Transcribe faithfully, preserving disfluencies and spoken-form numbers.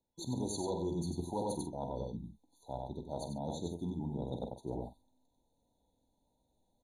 In welchem Ressort würden Sie bevorzugt arbeiten?, fragte der Personalchef den Junior-Redakteur.